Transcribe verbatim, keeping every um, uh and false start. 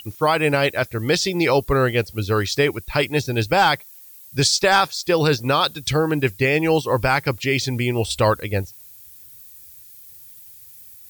on Friday night after missing the opener against Missouri State with tightness in his back. The staff still has not determined if Daniels or backup Jason Bean will start against